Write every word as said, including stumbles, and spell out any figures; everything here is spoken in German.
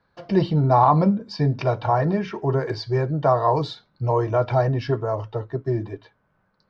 Wörtlichen Namen sind lateinisch oder es werden daraus neulateinische Wörter gebildet.